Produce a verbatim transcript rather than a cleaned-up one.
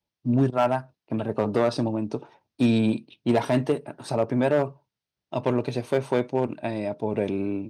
muy rara que me recordó a ese momento. Y, y la gente, o sea, lo primero a por lo que se fue fue por, eh, a por el,